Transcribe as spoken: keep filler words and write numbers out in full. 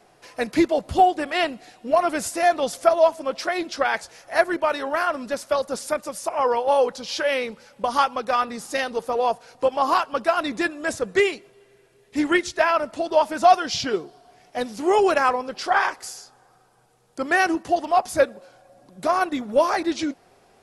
And people pulled him in. One of his sandals fell off on the train tracks. Everybody around him just felt a sense of sorrow. Oh, it's a shame Mahatma Gandhi's sandal fell off. But Mahatma Gandhi didn't miss a beat. He reached down and pulled off his other shoe and threw it out on the tracks. The man who pulled him up said, Gandhi, why did you